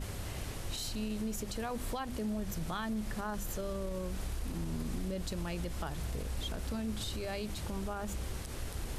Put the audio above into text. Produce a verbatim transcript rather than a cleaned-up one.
și ni se cereau foarte mulți bani ca să mergem mai departe. Și atunci aici cumva